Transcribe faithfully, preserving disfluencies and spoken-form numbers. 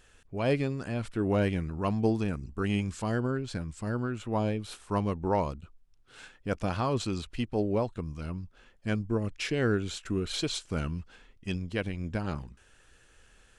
Wagon after wagon rumbled in, bringing farmers and farmers' wives from abroad. At the houses people welcomed them and brought chairs to assist them in getting down.